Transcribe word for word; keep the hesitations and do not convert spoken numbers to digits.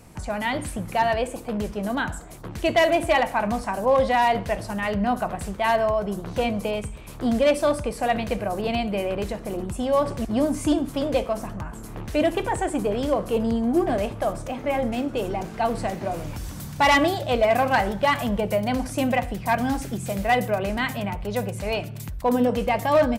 si cada vez se está invirtiendo más, que tal vez sea la famosa argolla, el personal no capacitado, dirigentes, ingresos que solamente provienen de derechos televisivos y un sinfín de cosas más. Pero ¿qué pasa si te digo que ninguno de estos es realmente la causa del problema? Para mí, el error radica en que tendemos siempre a fijarnos y centrar el problema en aquello que se ve, como en lo que te acabo de mencionar.